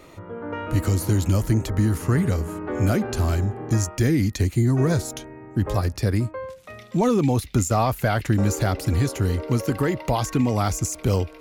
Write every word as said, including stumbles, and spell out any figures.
"Because there's nothing to be afraid of. Nighttime is day taking a rest," replied Teddy. One of the most bizarre factory mishaps in history was the Great Boston Molasses Spill,